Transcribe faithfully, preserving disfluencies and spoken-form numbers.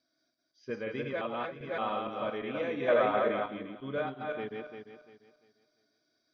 Se dedica a la alfarería y a la agricultura de